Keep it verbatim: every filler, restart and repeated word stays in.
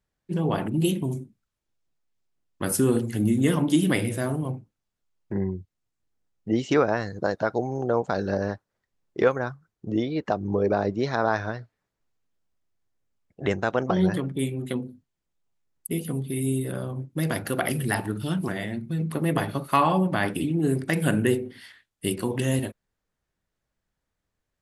Cái đó hoài đúng ghét luôn. Mà xưa hình như nhớ không chí với mày hay sao đúng không? Ừ, dí xíu à, tại ta cũng đâu phải là yếu lắm đâu, dí tầm mười bài dí hai bài thôi, điểm ta vẫn bảy Thế mà. trong khi trong Chứ trong khi ờ, mấy bài cơ bản mình làm được hết mà mấy- có mấy bài khó khó, mấy bài kiểu như tán hình đi thì câu D nè,